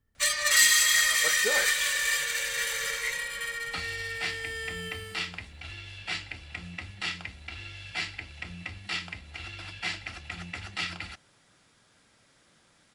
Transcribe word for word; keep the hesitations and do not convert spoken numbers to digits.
Let's do it.